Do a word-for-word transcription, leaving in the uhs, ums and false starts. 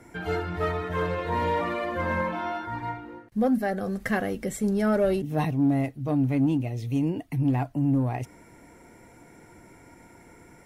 Bonvenon, caraj gesinjoroj. Varme bonvenigas vin en la unua